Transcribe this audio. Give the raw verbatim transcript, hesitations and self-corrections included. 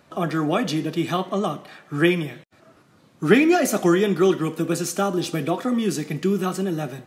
under Y G that he helped a lot, Rainia. Rainia is a Korean girl group that was established by Doctor Music in two thousand eleven.